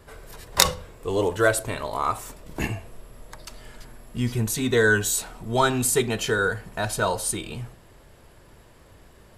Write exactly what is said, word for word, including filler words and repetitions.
the little dress panel off, you can see there's one signature S L C.